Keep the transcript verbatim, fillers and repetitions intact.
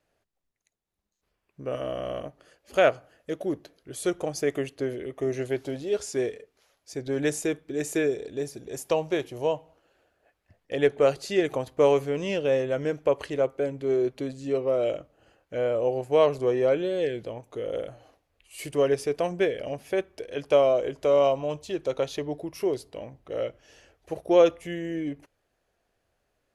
Ben, frère, écoute, le seul conseil que je te, que je vais te dire, c'est, c'est de laisser, laisser, laisser, laisser tomber, tu vois. Elle est partie, elle compte pas revenir, et elle a même pas pris la peine de te dire euh, euh, au revoir, je dois y aller, donc euh, tu dois laisser tomber. En fait, elle t'a, elle t'a menti, elle t'a caché beaucoup de choses, donc euh, pourquoi tu,